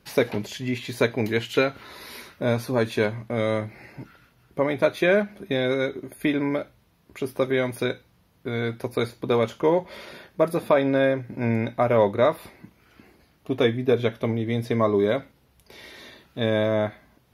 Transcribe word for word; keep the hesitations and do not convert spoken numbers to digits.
sekund, trzydzieści sekund jeszcze. Słuchajcie, pamiętacie film przedstawiający to, co jest w pudełeczku? Bardzo fajny areograf. Tutaj widać, jak to mniej więcej maluje.